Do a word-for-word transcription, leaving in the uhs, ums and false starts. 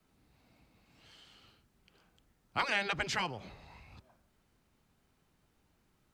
I'm going to end up in trouble.